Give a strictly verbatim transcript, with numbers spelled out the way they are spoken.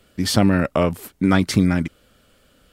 the summer of nineteen ninety.